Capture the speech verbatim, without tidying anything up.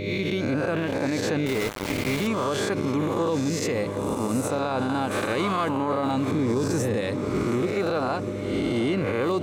ಈ ಇಂಟರ್ನೆಟ್ ಕನೆಕ್ಷನ್ಗೆ ಇಡೀ ವರ್ಷಕ್ಕೆ ದುಡ್ಡು ಕೊಡೋ ಮುಂಚೆ ಒಂದ್ಸಲ ಅದನ್ನ ಟ್ರೈ ಮಾಡಿ ನೋಡೋಣ ಅಂತ ಯೋಚಿಸಿದೆ. ಹುಡುಕಿದ್ರಲ್ಲ, ಏನು ಹೇಳೋದು